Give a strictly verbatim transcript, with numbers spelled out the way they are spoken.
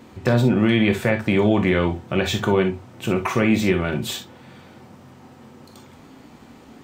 It doesn't really affect the audio unless you're going sort of crazy amounts.